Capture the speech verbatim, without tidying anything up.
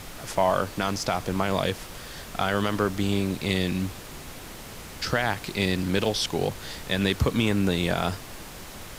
far, nonstop in my life. I remember being in track in middle school, and they put me in the uh,